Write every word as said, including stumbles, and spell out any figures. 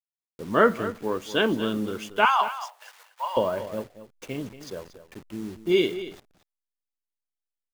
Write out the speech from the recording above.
The merchants were assembling their stocks, and the boy helped the king sell to do his.